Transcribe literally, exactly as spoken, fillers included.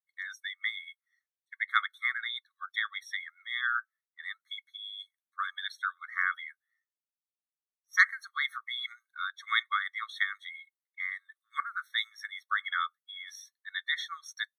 as they may, to become a candidate, or dare we say a mayor, an M P P, prime minister, what have you. Seconds away from being uh, joined by Adil Shamsi, and one of the things that he's bringing up is an additional st-